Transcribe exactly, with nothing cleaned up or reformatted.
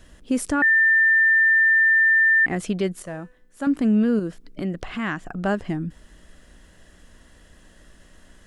He stopped. As he did so, something moved in the path above him.